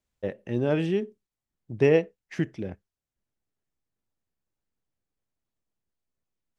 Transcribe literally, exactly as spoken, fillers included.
E, enerji. D. Kütle.